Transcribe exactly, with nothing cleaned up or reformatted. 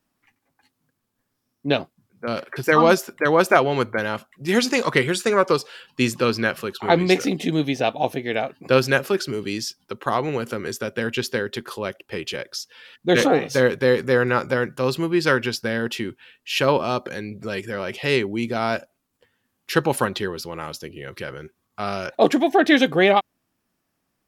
No. Because uh, there um, was there was that one with Ben Affleck. Here's the thing. Okay, here's the thing about those these those Netflix movies. I'm mixing though. two movies up. I'll figure it out. Those Netflix movies. The problem with them is that they're just there to collect paychecks. They're they're they're, they're they're not. They're those movies are just there to show up and like they're like, hey, we got Triple Frontier was the one I was thinking of, Kevin. Uh, oh, Triple Frontier is a great. Op-